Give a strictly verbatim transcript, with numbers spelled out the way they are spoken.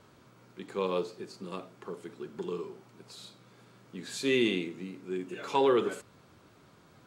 because it's not perfectly blue. It's, you see the, the, the yeah, color of the